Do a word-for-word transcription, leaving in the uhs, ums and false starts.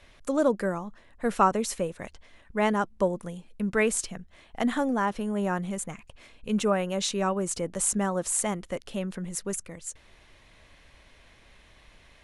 The little girl, her father's favorite, ran up boldly, embraced him, and hung laughingly on his neck, enjoying as she always did the smell of scent that came from his whiskers.